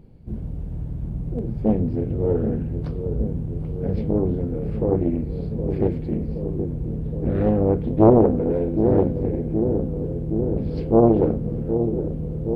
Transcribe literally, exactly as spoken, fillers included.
things that were, I suppose, in the forties, fifties. I don't know what to do with it. I suppose